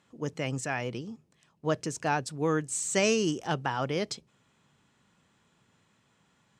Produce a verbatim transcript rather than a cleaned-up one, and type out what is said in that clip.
with anxiety? What does God's Word say about it?